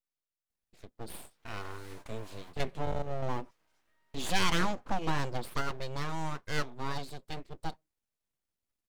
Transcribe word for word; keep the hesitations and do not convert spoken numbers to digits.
Ah, entendi. Tipo, gerar um comando, sabe? Não a voz o tempo todo.